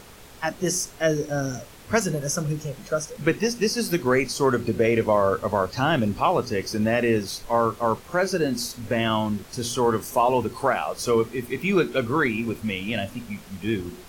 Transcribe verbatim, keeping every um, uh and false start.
at this as uh, president as someone who can't be trusted. But this this is the great sort of debate of our of our time in politics, and that is, are are presidents bound to sort of follow the crowd? So if if you agree with me, and I think you, you do,